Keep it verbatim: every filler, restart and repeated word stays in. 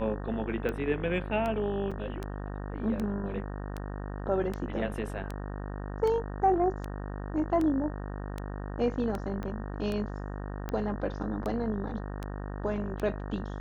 como grita así de me dejaron, ayuda, y ya uh-huh. muere. Pobrecito. Ya César. Sí, tal vez. Está lindo. Es inocente. Es buena persona, buen animal, buen reptil.